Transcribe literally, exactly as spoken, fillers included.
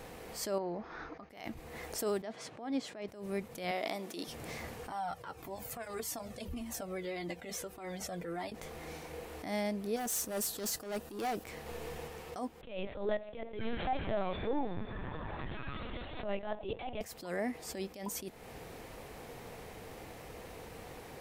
So okay, so the spawn is right over there, and the uh, apple farm or something is over there, and the crystal farm is on the right. And yes, let's just collect the egg. Okay, so let's get the new title. Boom. So I got the Egg Explorer, so you can see